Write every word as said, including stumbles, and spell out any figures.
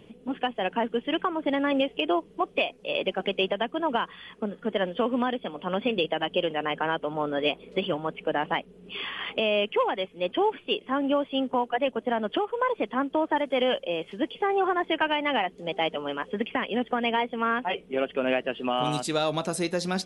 もしかしたら回復するかもしれないんですけど、持って、えー、出かけていただくのがこのこちらの調布マルシェも楽しんでいただけるんじゃないかなと思うので、ぜひお持ちください。えー、今日はですね、調布市産業振興課でこちらの調布マルシェ担当されている、えー、鈴木さんにお話を伺いながら進めたいと思います。鈴木さん、よろしくお願いします。はい、よろしくお願いいたします。こんにちは、お待たせいたしました。